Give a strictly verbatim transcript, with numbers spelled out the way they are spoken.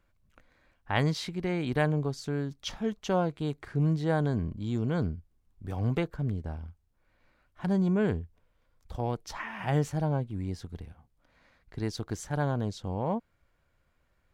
안식일에 일하는 것을 철저하게 금지하는 이유는 명백합니다. 하느님을 더 잘 사랑하기 위해서 그래요. 그래서 그 사랑 안에서